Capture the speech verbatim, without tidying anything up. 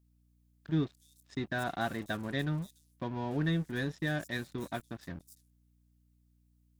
Cruz cita a Rita Moreno como una influencia en su actuación.